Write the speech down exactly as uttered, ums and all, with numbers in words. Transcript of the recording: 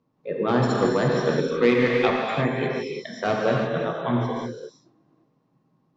It lies to the west of the crater Alpetrakis and southwest of Alphonsus.